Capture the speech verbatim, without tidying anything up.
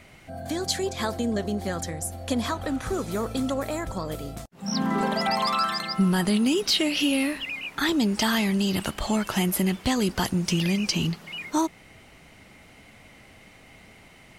Filtrete Healthy Living Filters can help improve your indoor air quality. Mother Nature here. I'm in dire need of a pore cleanse and a belly button delinting. Oh.